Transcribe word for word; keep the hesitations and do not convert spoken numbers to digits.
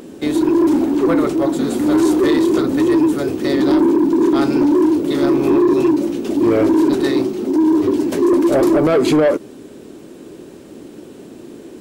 Using woodwork boxes for the space for the pigeons when pairing up and give them more room yeah. for the day. Um, I noticed you're not